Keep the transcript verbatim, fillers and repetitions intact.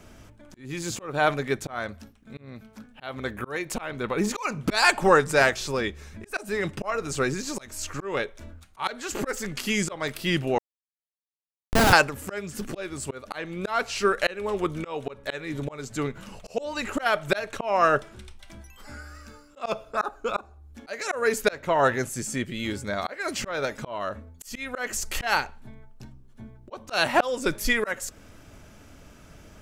He's just sort of having a good time. Mm, having a great time there, but he's going backwards, actually. He's not taking part of this race. He's just like, screw it. I'm just pressing keys on my keyboard. I had friends to play this with. I'm not sure anyone would know what anyone is doing. Holy crap, that car. I gotta race that car against these C P Us now. I gotta try that car. T-Rex cat. What the hell is a T-Rex?